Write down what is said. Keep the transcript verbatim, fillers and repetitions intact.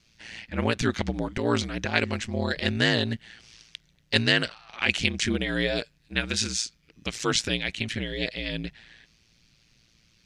And I went through a couple more doors and I died a bunch more. And then, and then I came to an area. Now this is the first thing. I came to an area and